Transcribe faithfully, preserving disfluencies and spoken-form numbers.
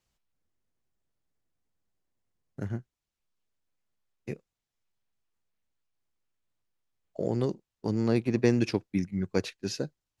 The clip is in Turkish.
Hı hı. E, onu onunla ilgili benim de çok bilgim yok açıkçası.